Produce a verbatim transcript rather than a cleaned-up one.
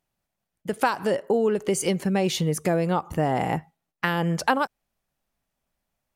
the fact that all of this information is going up there, and and I